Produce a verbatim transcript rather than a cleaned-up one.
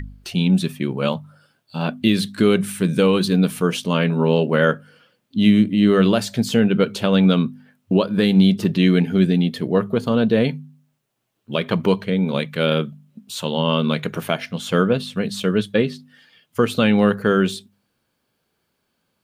teams, if you will, uh, is good for those in the first line role where you you are less concerned about telling them what they need to do and who they need to work with on a day, like a booking, like a salon, like a professional service, right? Service-based. First line workers,